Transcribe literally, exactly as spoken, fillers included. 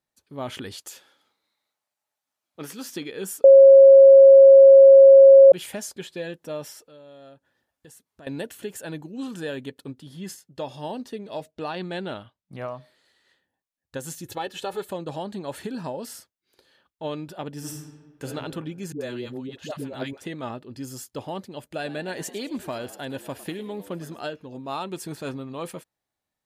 war schlecht. Und das Lustige ist, habe ich festgestellt, dass äh, es bei Netflix eine Gruselserie gibt und die hieß The Haunting of Bly Manor. Ja. Das ist die zweite Staffel von The Haunting of Hill House. Und aber dieses, das ist eine Anthologieserie, wo jede Staffel ein eigenes Thema hat. Und dieses The Haunting of Bly Manor ist ebenfalls eine Verfilmung von diesem alten Roman, beziehungsweise eine Neuverfilmung.